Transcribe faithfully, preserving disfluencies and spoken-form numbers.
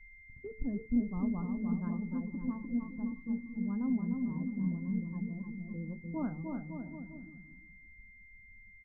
Two persons while walking by pass instructions, one on one side and one on the other. They will quarrel.